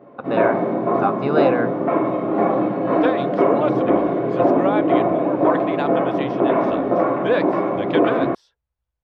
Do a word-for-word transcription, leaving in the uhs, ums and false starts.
Up there. Talk to you later. Thanks for listening. Subscribe to get more marketing optimization insights. Fix the convince.